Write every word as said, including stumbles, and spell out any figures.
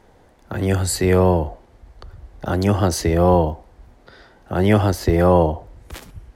안녕하세요. 안녕하세요. 안녕하세요.